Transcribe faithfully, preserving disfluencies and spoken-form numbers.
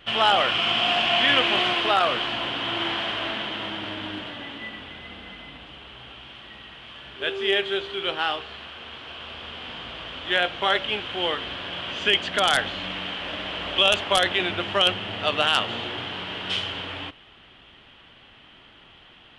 Flowers. Beautiful flowers. That's the entrance to the house. You have parking for six cars, plus parking in the front of the house.